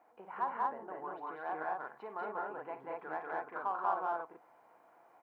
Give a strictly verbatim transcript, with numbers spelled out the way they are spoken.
It has been the worst year ever. Jim Early, executive director of Colorado